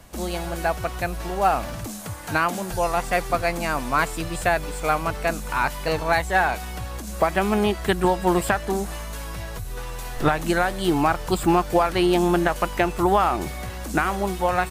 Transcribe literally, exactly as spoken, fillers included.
yang mendapatkan peluang, namun bola sepakannya masih bisa diselamatkan Akhil Razak. Pada menit ke dua puluh satu, lagi-lagi Marcus Makwalé yang mendapatkan peluang, namun bola